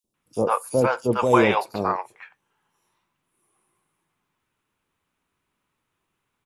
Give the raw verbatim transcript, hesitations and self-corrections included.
that, that fed, fed the, the whale, whale tank. tank.